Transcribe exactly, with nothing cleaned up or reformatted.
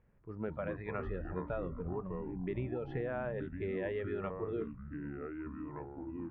pues me parece que no ha sido acertado, pero bueno, bienvenido sea el que haya habido un acuerdo.